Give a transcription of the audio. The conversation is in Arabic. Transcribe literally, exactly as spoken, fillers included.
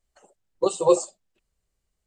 بص بص